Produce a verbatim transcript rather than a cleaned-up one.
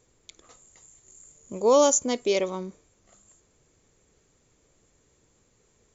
голос на первом